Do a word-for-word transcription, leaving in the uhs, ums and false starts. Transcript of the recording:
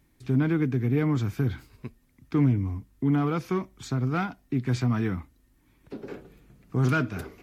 Escenario que te queríamos hacer. Tú mismo. Un abrazo, Sardá y Casamayor. Postdata.